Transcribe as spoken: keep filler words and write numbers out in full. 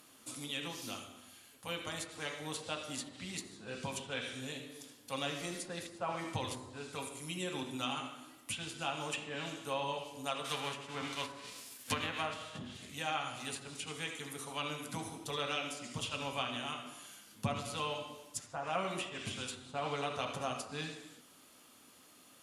w gminie Rudna. Powiem Państwu, jak był ostatni spis powszechny, to najwięcej w całej Polsce to w gminie Rudna przyznano się do narodowości łemkowskiej. Ponieważ ja jestem człowiekiem wychowanym w duchu tolerancji, poszanowania, bardzo starałem się przez całe lata pracy